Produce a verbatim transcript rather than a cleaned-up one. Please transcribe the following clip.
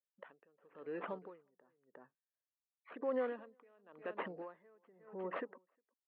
단편소설을 선보입니다. 십오 년을 함께한 남자친구와 헤어진 후 슬픈